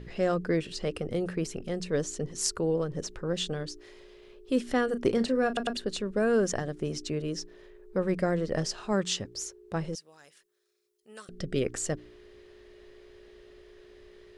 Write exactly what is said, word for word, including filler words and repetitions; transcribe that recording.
Hale grew to take an increasing interest in his school and his parishioners, he found that the interruptions which arose out of these duties were regarded as hardships by his wife, not to be accepted.